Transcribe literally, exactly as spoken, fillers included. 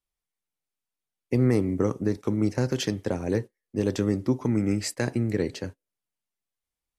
È membro del Comitato centrale della Gioventù Comunista in Grecia.